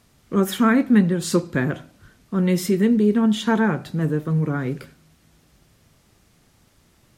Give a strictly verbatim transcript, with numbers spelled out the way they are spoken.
Roedd rhaid mynd i'r swper, ond nes i ddim byd ond siarad, meddai fy ngwraig.